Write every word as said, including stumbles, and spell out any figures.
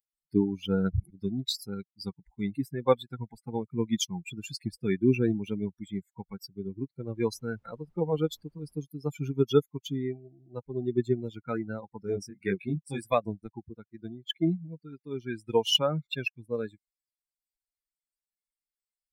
tytuł, że w doniczce zakup choinki jest najbardziej taką postawą ekologiczną. Przede wszystkim stoi dłużej, możemy ją później wkopać sobie do ogródka na wiosnę, a dodatkowa rzecz to, to jest to, że to jest zawsze żywe drzewko, czyli na pewno nie będziemy narzekali na opadające igiełki. Co jest wadą zakupu takiej doniczki? No to jest to, że jest droższa, ciężko znaleźć